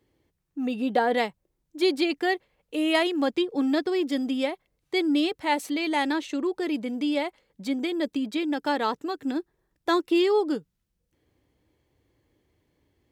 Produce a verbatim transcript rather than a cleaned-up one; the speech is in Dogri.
मिगी डर ऐ जे जेकर एआई मती उन्नत होई जंदी ऐ ते नेहे फैसले लैना शुरू करी दिंदी ऐ जिं'दे नतीजे नकारात्मक न, तां केह् होग?